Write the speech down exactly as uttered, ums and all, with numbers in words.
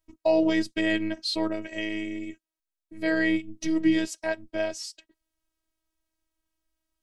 always been sort of a very dubious at best